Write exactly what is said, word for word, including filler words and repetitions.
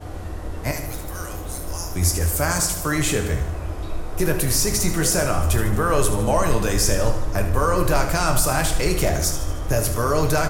And with Burrow's, you always get fast, free shipping. Get up to sixty percent off during Burrow's Memorial Day sale at burrow.com slash ACAST. That's burrow.com